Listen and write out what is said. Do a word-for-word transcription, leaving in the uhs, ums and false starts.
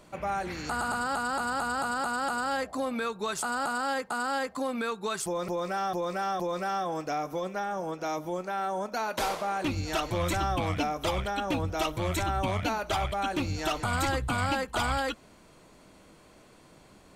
Ai, como eu gosto, ai, ai, como eu gosto. Vou, vou na, vou na, vou na onda, vou na onda, vou na onda da balinha. Vou na onda, vou na onda, vou na onda da balinha. Ai, ai, ai.